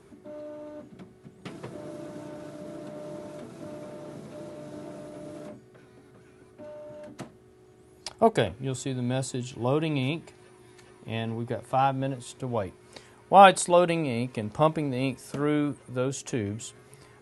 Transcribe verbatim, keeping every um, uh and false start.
Okay, you'll see the message loading ink, and we've got five minutes to wait. While it's loading ink and pumping the ink through those tubes,